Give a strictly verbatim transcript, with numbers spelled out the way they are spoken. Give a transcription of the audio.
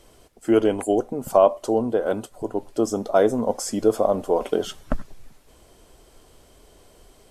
Für den roten Farbton der Endprodukte sind Eisenoxide verantwortlich.